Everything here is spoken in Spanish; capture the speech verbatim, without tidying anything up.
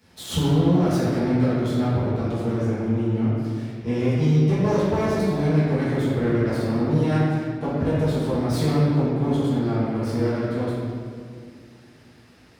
Su acercamiento a la cocina, por lo tanto, fue desde muy niño. Eh, y tiempo después estudió en el Colegio Superior de Gastronomía, completa su formación con cursos en la Universidad de Arturo